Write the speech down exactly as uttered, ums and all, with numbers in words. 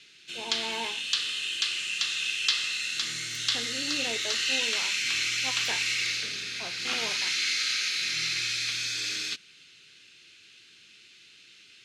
แกฉันไม่มีอะไรจะพูดหรอกนอกจากขอโทษอ่ะ